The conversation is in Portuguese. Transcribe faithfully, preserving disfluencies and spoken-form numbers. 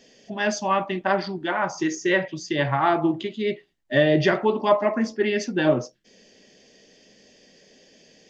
começam a tentar julgar se é certo, se é errado, o que que é, de acordo com a própria experiência delas.